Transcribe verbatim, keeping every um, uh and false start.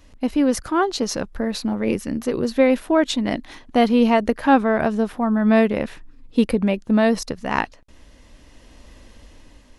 If he was conscious of personal reasons, it was very fortunate that he had the cover of the former motive. He could make the most of that.